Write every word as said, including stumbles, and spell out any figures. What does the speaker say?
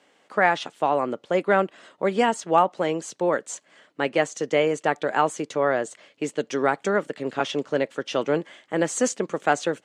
crash, fall on the playground, or yes, while playing sports. My guest today is Doctor Alcy Torres. He's the director of the Concussion Clinic for Children and assistant professor of